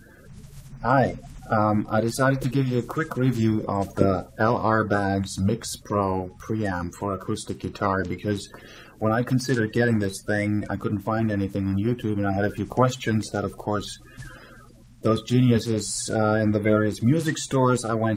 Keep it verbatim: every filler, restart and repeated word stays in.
Hi, um, I decided to give you a quick review of the L R Baggs Mix Pro preamp for acoustic guitar, because when I considered getting this thing, I couldn't find anything on YouTube, and I had a few questions that, of course, those geniuses uh, in the various music stores I went